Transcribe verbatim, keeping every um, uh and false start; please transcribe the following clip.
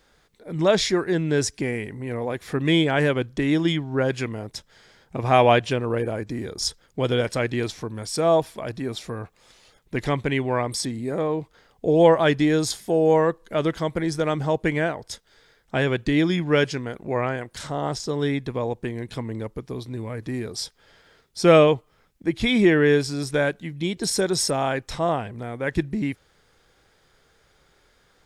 unless you're in this game, you know, like for me, I have a daily regiment of how I generate ideas, whether that's ideas for myself, ideas for the company where I'm C E O, or ideas for other companies that I'm helping out. I have a daily regiment where I am constantly developing and coming up with those new ideas. So the key here is, is that you need to set aside time. Now, that could be